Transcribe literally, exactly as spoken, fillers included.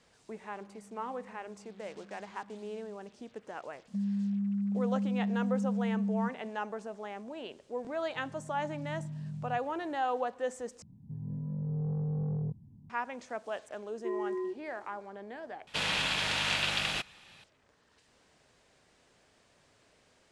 We've had them too small, we've had them too big. We've got a happy medium, we want to keep it that way. We're looking at numbers of lamb born and numbers of lamb weaned. We're really emphasizing this, but I want to know what this is. Having triplets and losing one here, I want to know that.